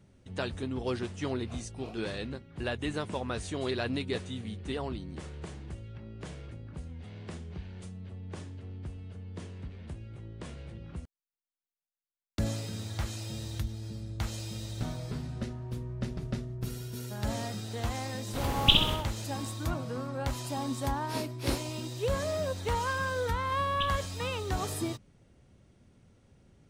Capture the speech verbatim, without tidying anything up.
Vital que nous rejetions les discours de haine, la désinformation et la négativité en ligne.